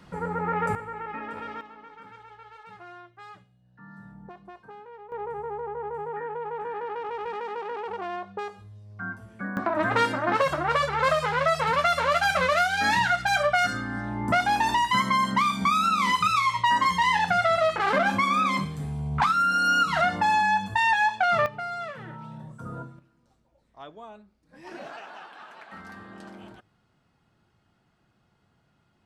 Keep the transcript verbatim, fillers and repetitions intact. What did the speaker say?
I won.